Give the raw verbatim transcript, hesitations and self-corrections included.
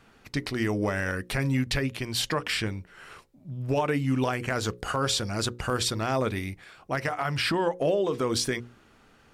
Practically aware? Can you take instruction? What are you like as a person, as a personality? Like, I'm sure all of those things